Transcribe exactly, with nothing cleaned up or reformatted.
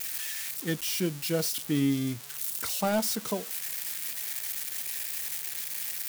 It should just be classical